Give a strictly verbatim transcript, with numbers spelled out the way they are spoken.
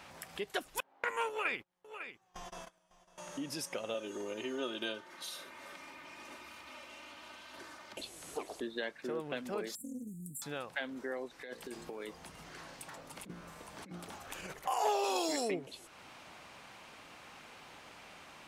Get the f out of my way! way! He just got out of your way, he really did. There's actually femme boys. No. Femme girls dressed as boys. Oh!